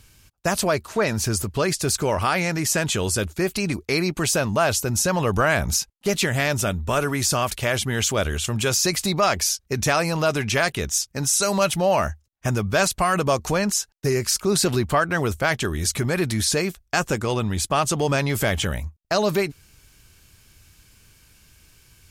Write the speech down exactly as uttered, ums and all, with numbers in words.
That's why Quince is the place to score high-end essentials at fifty to eighty percent less than similar brands. Get your hands on buttery soft cashmere sweaters from just sixty bucks, Italian leather jackets, and so much more. And the best part about Quince, they exclusively partner with factories committed to safe, ethical, and responsible manufacturing. Elevate